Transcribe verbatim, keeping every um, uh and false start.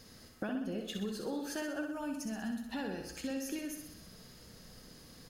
Brundage was also a writer and poet closely associated